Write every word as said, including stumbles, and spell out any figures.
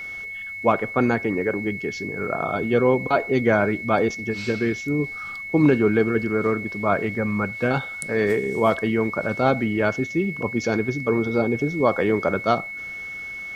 waaqeffannaa keenya garuu geggeessineerra. Yeroo baay'ee gaarii baay'ee si jajjabeessu humna ijoollee bira jiru yeroo argitu baay'ee gammaddaa waaqayyoon kadhataa biyyaafis ofii isaaniifis barumsa isaaniifis waaqayyoon kadhataa